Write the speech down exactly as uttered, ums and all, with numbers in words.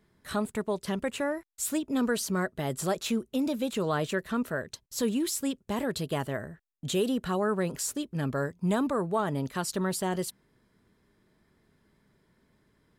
Comfortable temperature? Sleep Number Smart Beds let you individualize your comfort so you sleep better together. J D Power ranks Sleep Number number one in customer satisfaction.